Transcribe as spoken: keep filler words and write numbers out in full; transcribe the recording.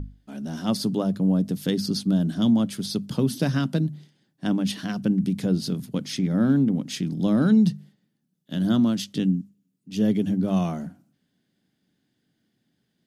All right, the House of Black and White, The Faceless Men, how much was supposed to happen, how much happened because of what she earned and what she learned, and how much did Jaqen H'ghar